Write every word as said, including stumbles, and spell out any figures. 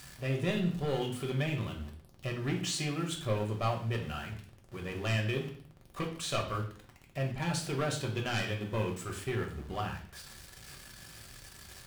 They then pulled for the mainland and reached Sealer's Cove about midnight, where they landed, cooked supper, and passed the rest of the night in the boat for fear of the blacks.